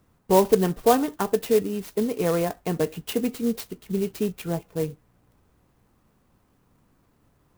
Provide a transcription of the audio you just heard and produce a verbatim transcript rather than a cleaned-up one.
both in employment opportunities in the area and by contributing to the community directly.